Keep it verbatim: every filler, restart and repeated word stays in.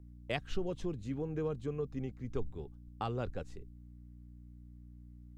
একশো বছর জীবন দেওয়ার জন্য তিনি কৃতজ্ঞ আল্লাহর কাছে।